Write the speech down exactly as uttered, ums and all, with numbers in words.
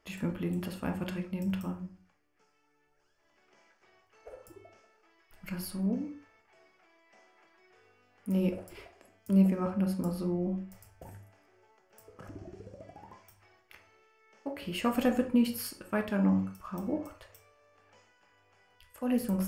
Nicht mehr blind, das war einfach direkt nebendran. Oder so? Nee. Nee, wir machen das mal so. Okay, ich hoffe, da wird nichts weiter noch gebraucht. Vorlesungs